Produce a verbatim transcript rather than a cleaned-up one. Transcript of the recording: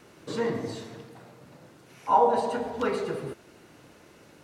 sins. All this took place to fulfill